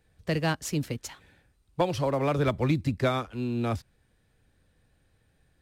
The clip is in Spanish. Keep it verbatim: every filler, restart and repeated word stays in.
Terga sin fecha. Vamos ahora a hablar de la política nacional.